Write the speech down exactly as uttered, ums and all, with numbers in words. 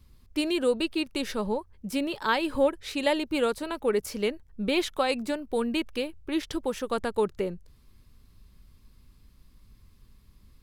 তিনি রবিকীর্ত্তি সহ, যিনি আইহোড় শিলালিপি রচনা করেছিলেন, বেশ কয়েকজন পণ্ডিতকে পৃষ্ঠপোষকতা করতেন।